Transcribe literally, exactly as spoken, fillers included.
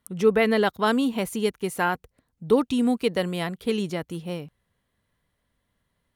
جو بین الاقوامی حیثیت کے ساتھ دو ٹیموں کے درمیان کھیلی جاتی ہے۔